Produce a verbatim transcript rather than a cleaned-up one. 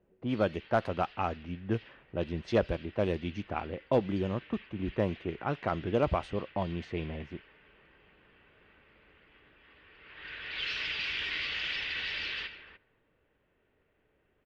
direttiva dettata da Agid, l'Agenzia per l'Italia Digitale, obbligano tutti gli utenti al cambio della password ogni sei mesi.